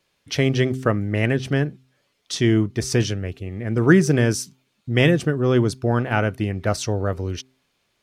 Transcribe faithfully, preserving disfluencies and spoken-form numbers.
changing from management to decision-making. And the reason is management really was born out of the Industrial Revolution.